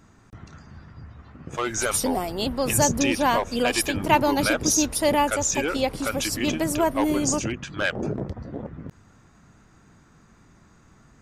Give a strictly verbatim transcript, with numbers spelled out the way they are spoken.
Przynajmniej, bo za duża ilość tej trawy, ona się później przeradza w taki jakiś właściwie bezładny...